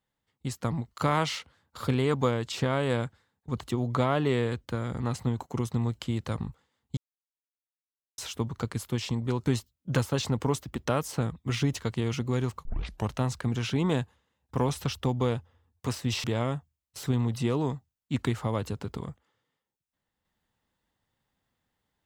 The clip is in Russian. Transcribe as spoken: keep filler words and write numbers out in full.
из там каш, хлеба, чая. Вот эти угали — это на основе кукурузной муки, там, чтобы как источник белка. То есть достаточно просто питаться, жить, как я уже говорил, в каком-то спартанском режиме, просто чтобы посвящать себя своему делу и кайфовать от этого.